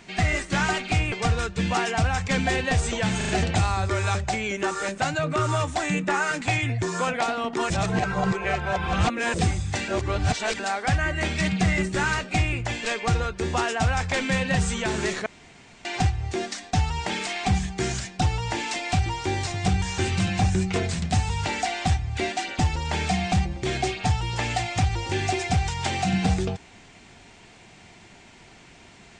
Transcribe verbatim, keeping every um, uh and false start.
Está aquí, guardo tus palabras que me decías. Sentado en la esquina, pensando cómo fui tan gil. Colgado por la comunes como hambre así. No protejas la gana de que estés aquí. Recuerdo tus palabras que me decías. Deja